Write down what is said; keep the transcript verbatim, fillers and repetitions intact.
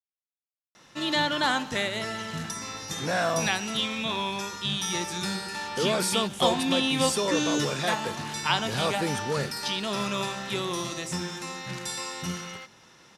になるなんて Now, there are some folks might be sore about what happened and how things went.